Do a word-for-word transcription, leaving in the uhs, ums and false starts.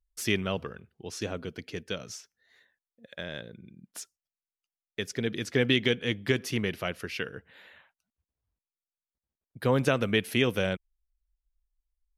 see in Melbourne. We'll see how good the kid does, and it's gonna be it's gonna be a good a good teammate fight for sure. Going down the midfield, then